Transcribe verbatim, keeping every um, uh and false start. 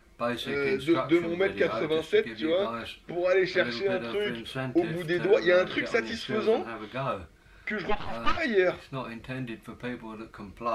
euh, de, de mon mètre quatre-vingt-sept, tu vois, pour aller chercher un truc au bout des doigts. Il y a un truc satisfaisant que je retrouve pas ailleurs.